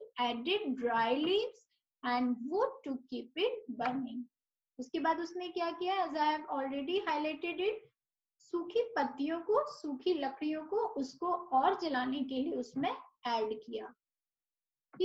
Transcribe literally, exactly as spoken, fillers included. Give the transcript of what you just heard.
added dry leaves and wood to keep it burning. उसके बाद उसने क्या किया, as I have already highlighted it, सूखी पत्तियों को, सूखी लकड़ियों को उसको और जलाने के लिए उसमें ऐड किया.